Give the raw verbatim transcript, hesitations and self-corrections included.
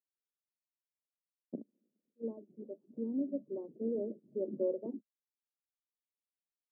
Las direcciones de clase B se otorgan